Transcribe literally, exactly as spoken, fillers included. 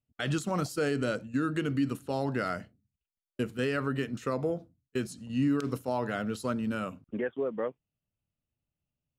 I just want to say that you're going to be the fall guy. If they ever get in trouble, it's you're the fall guy. I'm just letting you know. And guess what, bro?